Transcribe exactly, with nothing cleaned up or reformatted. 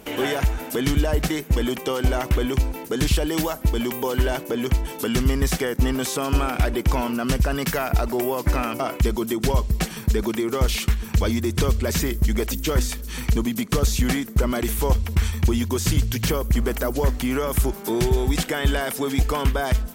Oya, pẹ̀lú Láìdé, pẹ̀lú Tọ́lá, pẹ̀lú pẹ̀lú Ṣaléwá, pẹ̀lú Bọ́lá, pẹ̀lú pẹ̀lú miniskirt nínú summer. I dey come, na mechanical, I go walk am. Ah, they go dey walk, they go dey rush. Why you dey talk like say you get a choice? No be because you read primary four. But you go see to chop, you better walk it rough. Oh, which kind life where we come by?